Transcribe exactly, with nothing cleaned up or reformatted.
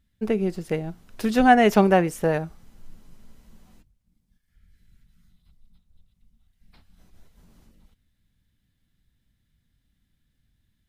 선택해 주세요. 둘 중 하나의 정답 있어요.